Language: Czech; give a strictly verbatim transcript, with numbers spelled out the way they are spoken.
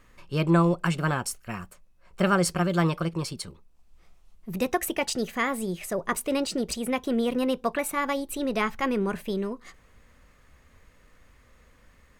Jednou až dvanáctkrát. Trvaly zpravidla několik měsíců. V detoxikačních fázích jsou abstinenční příznaky mírněny poklesávajícími dávkami morfínu,